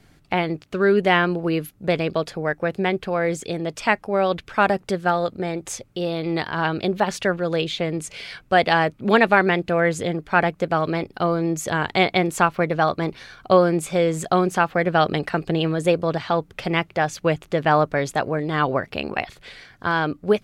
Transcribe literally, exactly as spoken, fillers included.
And through them, we've been able to work with mentors in the tech world, product development, in um, investor relations. But uh, one of our mentors in product development owns uh, and, and software development owns his own software development company and was able to help connect us with developers that we're now working with. Um, with